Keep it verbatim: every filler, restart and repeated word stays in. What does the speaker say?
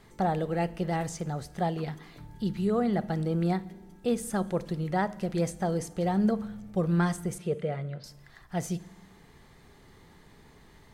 para lograr quedarse en Australia y vio en la pandemia esa oportunidad que había estado esperando por más de siete años. Así